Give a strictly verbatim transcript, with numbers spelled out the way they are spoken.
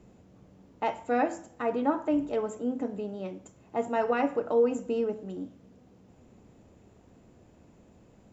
at first I did not think it was inconvenient as my wife would always be with me